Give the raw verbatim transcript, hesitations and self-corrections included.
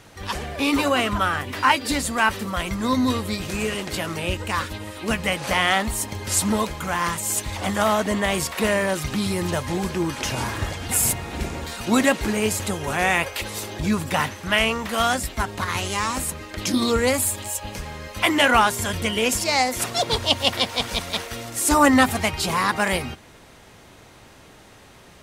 Anyway, man, I just wrapped my new movie here in Jamaica, where they dance, smoke grass, and all the nice girls be in the voodoo trance. With a place to work, you've got mangoes, papayas, tourists, and they're all so delicious. So enough of the jabbering.